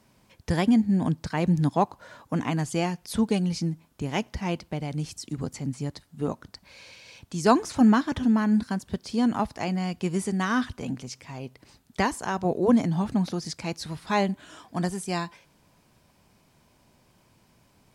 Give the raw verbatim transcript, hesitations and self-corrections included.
drängenden und treibenden Rock und einer sehr zugänglichen Direktheit, bei der nichts überzensiert wirkt. Die Songs von Marathon Mann transportieren oft eine gewisse Nachdenklichkeit, das aber ohne in Hoffnungslosigkeit zu verfallen, und das ist ja